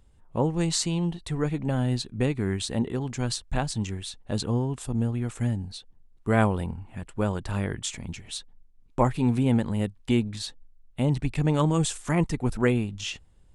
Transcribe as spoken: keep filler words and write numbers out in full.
always seemed to recognize beggars and ill-dressed passengers as old familiar friends, growling at well-attired strangers, barking vehemently at gigs, and becoming almost frantic with rage